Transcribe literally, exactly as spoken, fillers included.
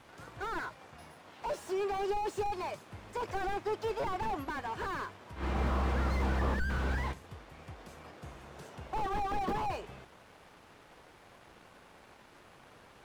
哈，我形容优先呢，这可能规矩你还都唔捌哦哈。喂喂喂喂！